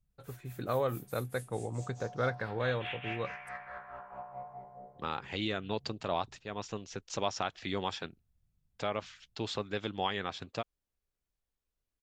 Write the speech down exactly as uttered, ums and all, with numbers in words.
في في الأول سألتك هو ممكن تعتبرها كهواية ولا تضييع وقت؟ ما هي النقطة، انت لو قعدت فيها مثلا ست سبع ساعات في يوم عشان تعرف توصل ليفل معين، عشان